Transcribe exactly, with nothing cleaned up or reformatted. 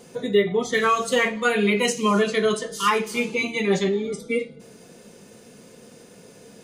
দেখবো সেটা হচ্ছে একবার লেটেস্ট মডেল, সেটা হচ্ছে I three ten generation speed